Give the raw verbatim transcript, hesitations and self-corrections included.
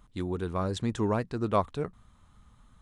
You would advise me to write to the doctor?